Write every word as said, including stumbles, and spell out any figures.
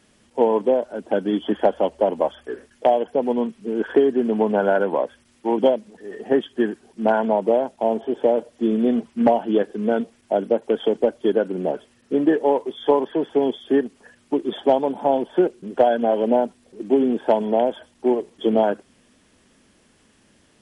orada e, təbii ki, fəsadlar baş verir. Tarixdə bunun e, xeyli nümunələri var. Burada e, heç bir mənada hansısa dinin mahiyyətindən əlbəttə söhbət gedə bilməz. İndi o soruşursunuz ki, bu İslamın hansı qaynağına bu insanlar bu cinayət